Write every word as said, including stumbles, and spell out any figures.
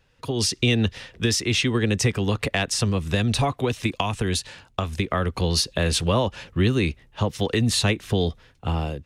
In this issue, we're going to take a look at some of them, talk with the authors of the articles as well. Really helpful, insightful uh